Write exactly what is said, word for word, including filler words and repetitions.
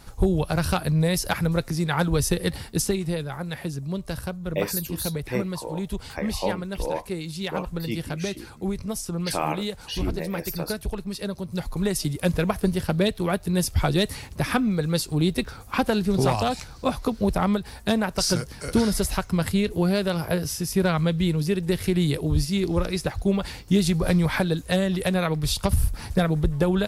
هو رخاء الناس، احنا مركزين على الوسائل. السيد هذا عندنا حزب منتخب ربح الانتخابات، يحمل مسؤوليته، مش يعمل نفس الحكايه يجي يعلق بالانتخابات ويتنصب المسؤوليه ويحط جماعه تكنوقراط ويقول لك مش انا كنت نحكم. لا سيدي، انت ربحت الانتخابات ووعدت الناس بحاجات، تحمل مسؤوليتك وحتى ألفين وتسعطاش احكم وتعمل. انا اعتقد س... تونس تستحق ما خير، وهذا الصراع ما بين وزير الداخليه ووزير ورئيس الحكومه يجب ان يحل الان، لان نلعب بالشقف، نلعب بالدوله،